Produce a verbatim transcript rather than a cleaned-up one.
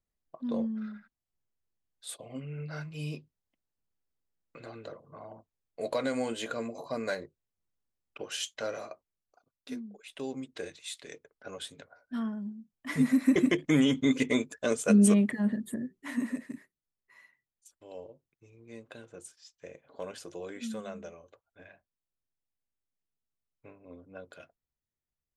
あうと、ん。そんなに、なんだろうな。お金も時間もかかんないとしたら、うん。結構人を見たりして楽しんでますああ、ね。人間観察。人間観察。そう。人間観察して、この人どういうう人なんだん。ろうとかね。うん、なんか、